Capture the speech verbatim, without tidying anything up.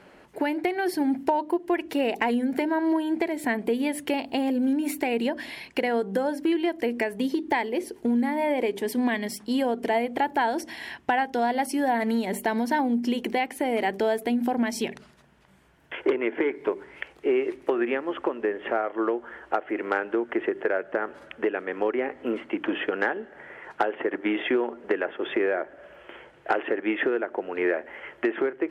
Cuéntenos un poco porque hay un tema muy interesante y es que el ministerio creó dos bibliotecas digitales, una de derechos humanos y otra de tratados para toda la ciudadanía. Estamos a un clic de acceder a toda esta información. En efecto, eh, podríamos condensarlo afirmando que se trata de la memoria institucional al servicio de la sociedad, al servicio de la comunidad, de suerte